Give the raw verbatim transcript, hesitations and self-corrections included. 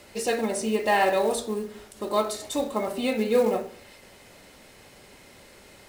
Så kan man sige, at der er et overskud for godt to komma fire millioner.